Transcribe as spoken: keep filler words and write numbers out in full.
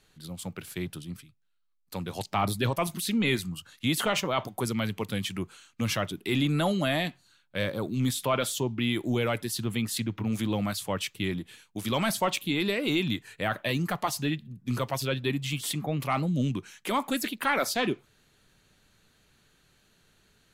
Eles não são perfeitos, enfim. Estão derrotados, derrotados por si mesmos. E isso que eu acho a coisa mais importante do, do Uncharted. Ele não é, é uma história sobre o herói ter sido vencido por um vilão mais forte que ele. O vilão mais forte que ele é ele. É a, é a incapacidade, incapacidade dele de se encontrar no mundo. Que é uma coisa que, cara, sério...